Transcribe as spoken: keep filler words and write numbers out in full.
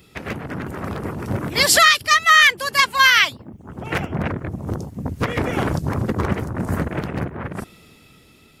Лежать команду давай!